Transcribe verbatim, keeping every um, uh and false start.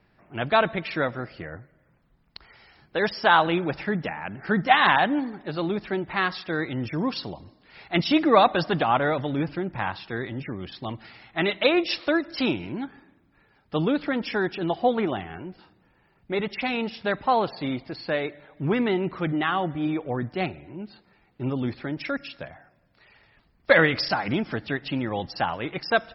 And I've got a picture of her here. There's Sally with her dad. Her dad is a Lutheran pastor in Jerusalem. And she grew up as the daughter of a Lutheran pastor in Jerusalem. And at age thirteen, the Lutheran Church in the Holy Land made a change to their policy to say women could now be ordained in the Lutheran Church there. Very exciting for thirteen-year-old Sally, except